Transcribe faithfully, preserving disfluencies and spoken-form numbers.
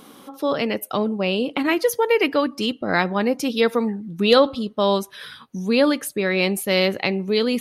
helpful in its own way. And I just wanted to go deeper. I wanted to hear from real people's real experiences and really